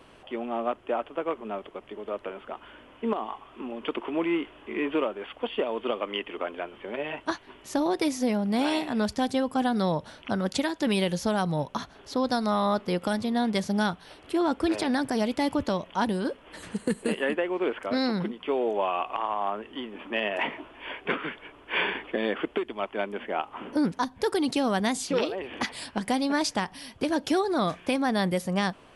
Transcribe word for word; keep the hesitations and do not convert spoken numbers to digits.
気温が上がって暖かくなるとかっていうことだったんですが、今もうちょっと曇り空で少し青空が見えてる感じなんですよね。あ、そうですよね、はい、あのスタジオからのあのちらっと見れる空もあそうだなっていう感じなんですが、今日はくにちゃんなんかやりたいことある？やりたいことですか、うん、特に今日はあいいですねえー、振っといてもらってなんですが、うん、あ特に今日はなし？今日はないです。わかりました。では今日のテーマなんですが、